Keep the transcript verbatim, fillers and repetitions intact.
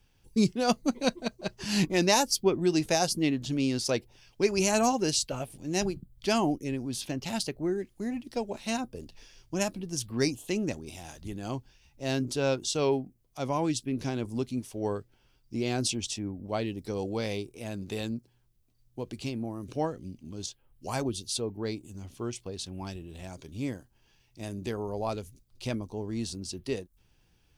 you know? And that's what really fascinated to me is like, wait, we had all this stuff and then we don't. And it was fantastic. Where, where did it go? What happened? What happened to this great thing that we had, you know? And uh, so I've always been kind of looking for the answers to why did it go away? And then what became more important was why was it so great in the first place and why did it happen here? And there were a lot of chemical reasons it did.